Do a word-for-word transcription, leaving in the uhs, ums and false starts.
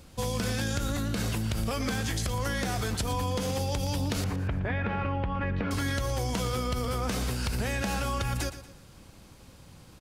A magic story I've been told, and I don't want it to be over, and I don't have to